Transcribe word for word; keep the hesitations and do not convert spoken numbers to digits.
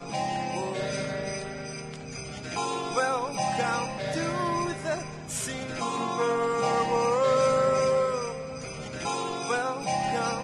Welcome to the silver world. Welcome.